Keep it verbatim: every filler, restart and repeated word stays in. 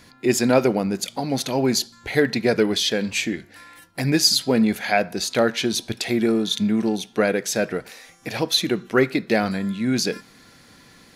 is another one that's almost always paired together with shen chu. And this is when you've had the starches, potatoes, noodles, bread, et cetera. It helps you to break it down and use it.